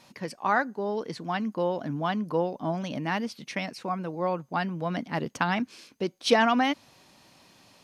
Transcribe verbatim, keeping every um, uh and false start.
because our goal is one goal and one goal only, and that is to transform the world one woman at a time. But gentlemen,